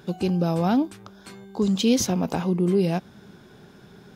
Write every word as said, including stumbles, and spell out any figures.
Masukin bawang, kunci sama tahu dulu ya.